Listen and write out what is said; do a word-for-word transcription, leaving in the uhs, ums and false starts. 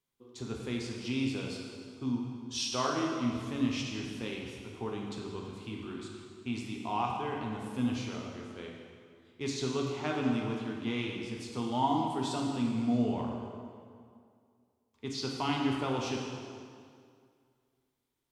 Look to the face of Jesus, who started and finished your faith, according to the book of Hebrews. He's the author and the finisher of your faith. It's to look heavenly with your gaze. It's to long for something more. It's to find your fellowship